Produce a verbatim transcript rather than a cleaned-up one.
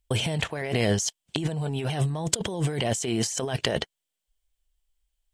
hint where it is, even when you have multiple vertices selected.